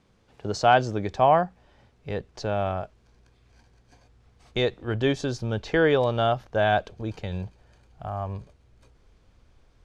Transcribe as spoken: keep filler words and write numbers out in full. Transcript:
to the sides of the guitar. It, uh, it reduces the material enough that we can um,